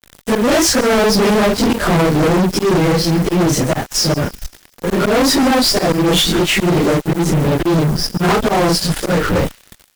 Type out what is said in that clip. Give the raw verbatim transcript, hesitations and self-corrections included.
The best girls may like to be called little dears and things of that sort. The girls who have studied wish to be treated like these in their beings, not dolls to flirt with.